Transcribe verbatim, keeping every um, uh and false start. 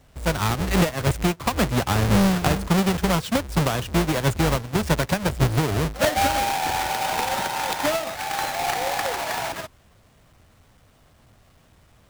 gestern Abend in der R S G Comedy ein. Mhm. Als Comedian Thomas Schmidt zum Beispiel die R S G aber begrüßt hat, da klang das so.